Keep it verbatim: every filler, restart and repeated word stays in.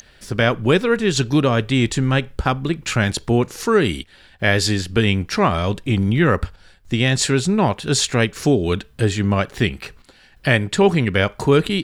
It's about whether it is a good idea to make public transport free, as is being trialled in Europe. The answer is not as straightforward as you might think. And talking about quirky,